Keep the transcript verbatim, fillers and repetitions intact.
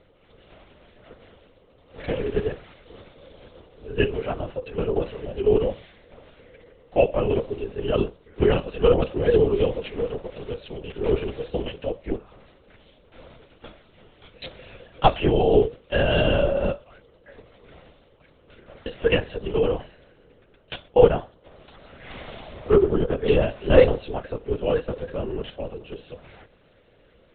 magari vedete, vedete già hanno fatto il loro quattro prima di loro, ho paura con il serial, lui hanno fatto il loro quattro prima di loro, io faccio il loro quattro persone, veloce in questo momento ha più ha più eh, esperienza di loro. Ora, quello che voglio capire è, lei non si maxa più usuale, sta perché non l'ho sfamato giusto.